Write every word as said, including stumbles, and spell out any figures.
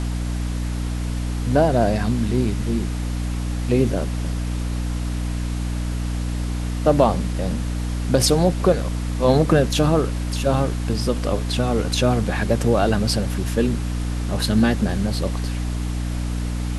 لا لا يا عم، ليه ليه ليه ده؟ طبعا يعني. بس هو ممكن هو ممكن اتشهر اتشهر بالظبط، او اتشهر اتشهر بحاجات هو قالها مثلا في الفيلم، او سمعت مع الناس اكتر.